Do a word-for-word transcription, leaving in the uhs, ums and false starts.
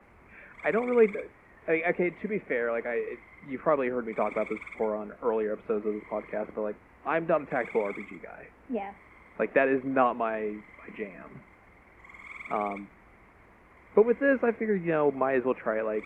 I don't really... I mean, okay, to be fair, like, I, you've probably heard me talk about this before on earlier episodes of this podcast, but, like, I'm not a tactical R P G guy. Yeah. Like, that is not my, my jam. Um, but with this, I figured, you know, might as well try it, like,